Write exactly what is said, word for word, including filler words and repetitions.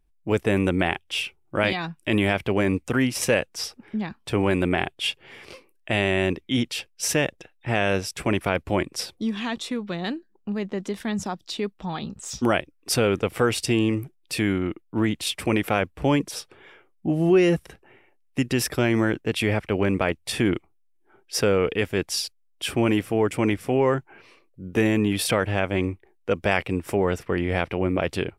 within the match, right? Yeah. And you have to win three sets yeah. to win the match. And each set has twenty-five points. You have to win with the difference of two points. Right. So the first team to reach twenty-five points with the disclaimer that you have to win by two. So if it's twenty-four twenty-four, then you start having the back and forth where you have to win by two.